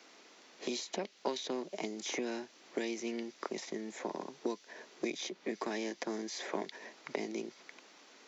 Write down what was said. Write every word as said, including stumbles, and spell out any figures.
His job also ensures raising questions for work which require tones from bending.